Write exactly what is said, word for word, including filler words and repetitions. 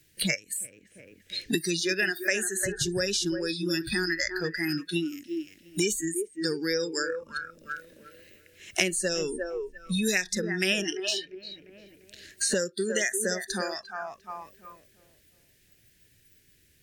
case. Because you're going to face a situation where you encounter that cocaine again. This is the real world. And so you have to manage. So through that self-talk,